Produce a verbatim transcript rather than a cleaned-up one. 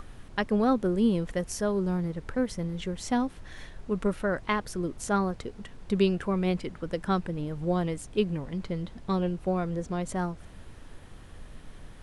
I can well believe that so learned a person as yourself would prefer absolute solitude to being tormented with the company of one as ignorant and uninformed as myself.